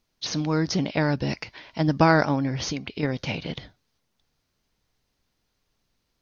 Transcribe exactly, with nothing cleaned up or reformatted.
some words in Arabic, and the bar owner seemed irritated.